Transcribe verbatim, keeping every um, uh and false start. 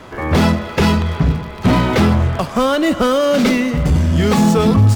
Honey, honey, you're so